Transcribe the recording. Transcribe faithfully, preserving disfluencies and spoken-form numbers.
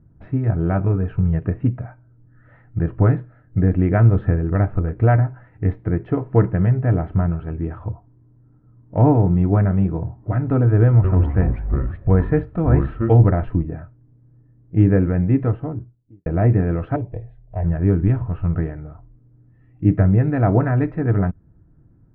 así al lado de su nietecita. Después, desligándose del brazo de Clara, estrechó fuertemente las manos del viejo. «Oh, mi buen amigo, ¿cuánto le debemos a usted? Pues esto es obra suya». «Y del bendito sol, y del aire de los Alpes», añadió el viejo sonriendo. «Y también de la buena leche de Blanquita».